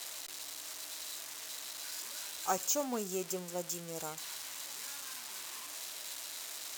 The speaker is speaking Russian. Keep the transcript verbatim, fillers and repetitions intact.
а че мы едем владимира